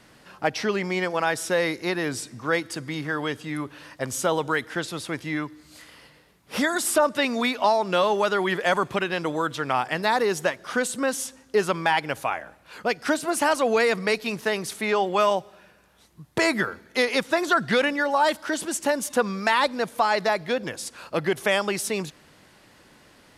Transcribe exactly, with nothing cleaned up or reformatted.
I truly mean it when I say it is great to be here with you and celebrate Christmas with you. Here's something we all know, whether we've ever put it into words or not, and that is that Christmas is a magnifier. Like, Christmas has a way of making things feel, well, bigger. If things are good in your life, Christmas tends to magnify that goodness. A good family seems